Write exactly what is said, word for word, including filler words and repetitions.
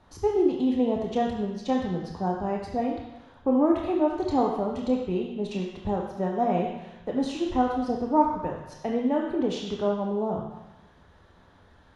"Spending the evening at the Gentlemen's Gentlemen's Club," I explained, when word came over the telephone to Digby, Mister de Pelt's valet, that Mister de Pelt was at the Rockerbilts and in no condition to go home alone.